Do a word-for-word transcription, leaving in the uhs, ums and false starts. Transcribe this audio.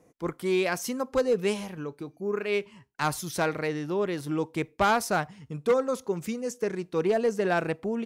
porque así no puede ver lo que ocurre a sus alrededores, lo que pasa en todos los confines territoriales de la República